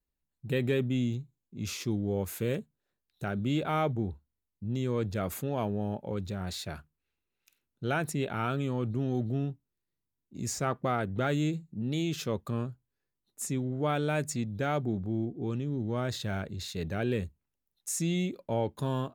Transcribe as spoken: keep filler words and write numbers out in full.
gẹ́gẹ́ bí ìṣòwò ọ̀fẹ́ tàbí ààbò ní ọjà fún àwọn ọjà àṣà. Láti àárín ọdún ogún, ìsapá àgbáyé ní ìṣọ̀kan ti wá láti dáàbò bo onírúurú àṣà ìṣẹ̀dálẹ̀ tí ọ̀kan